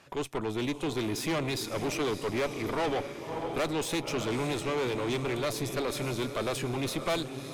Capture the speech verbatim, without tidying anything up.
por los delitos de lesiones, abuso de autoridad y robo, tras los hechos del lunes nueve de noviembre en las instalaciones del Palacio Municipal.